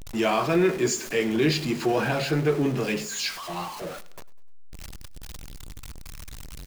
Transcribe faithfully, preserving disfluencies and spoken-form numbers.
Jahren ist Englisch die vorherrschende Unterrichtssprache.